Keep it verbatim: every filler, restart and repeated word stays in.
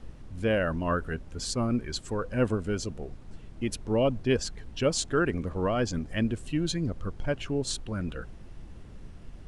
There, Margaret, the sun is forever visible, its broad disk just skirting the horizon and diffusing a perpetual splendor.